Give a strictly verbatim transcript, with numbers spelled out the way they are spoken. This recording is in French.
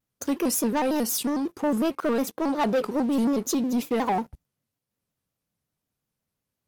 et que ces variations pouvaient correspondre à des groupes génétiques différents.